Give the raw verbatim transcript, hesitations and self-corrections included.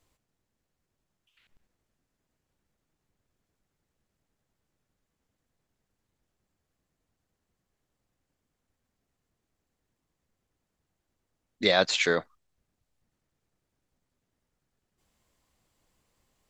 Yeah, it's true.